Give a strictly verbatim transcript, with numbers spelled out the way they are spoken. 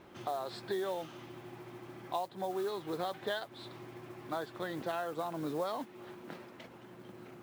uh, steel Ultima wheels with hubcaps. Nice clean tires on them as well.